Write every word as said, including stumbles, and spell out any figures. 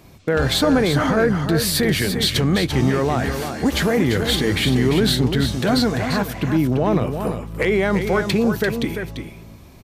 There are so many hard decisions to make in your life. Which radio station you listen to doesn't have to be one of them. A M fourteen fifty.